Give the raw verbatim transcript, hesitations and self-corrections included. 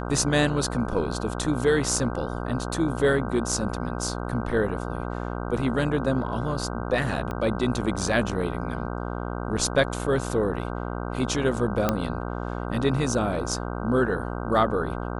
This man was composed of two very simple and two very good sentiments, comparatively, but he rendered them almost bad by dint of exaggerating them. Respect for authority, hatred of rebellion, and in his eyes, murder, robbery,